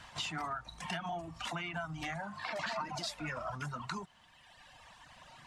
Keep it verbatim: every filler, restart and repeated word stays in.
Your demo played on the air? I just feel a little goofy.